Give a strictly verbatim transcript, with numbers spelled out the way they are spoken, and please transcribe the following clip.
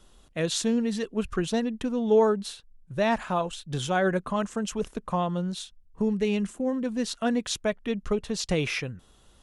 As soon as it was presented to the Lords, that House desired a conference with the Commons, whom they informed of this unexpected protestation.